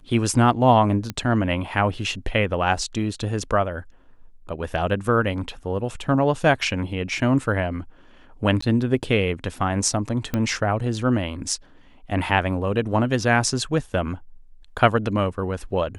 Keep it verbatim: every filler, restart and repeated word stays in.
He was not long in determining how he should pay the last dues to his brother, but without adverting to the little fraternal affection he had shown for him, went into the cave to find something to enshroud his remains, and having loaded one of his asses with them, covered them over with wood.